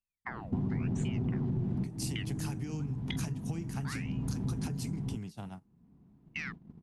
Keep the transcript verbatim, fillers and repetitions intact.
그치, 좀 가벼운 간, 거의 간식 간, 간식 느낌이잖아.